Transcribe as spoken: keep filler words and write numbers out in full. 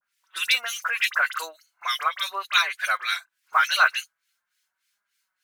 जुदि नों क्रेडिट कार्डखौ माब्लाबाबो बाहायफेराब्ला मानो लादों?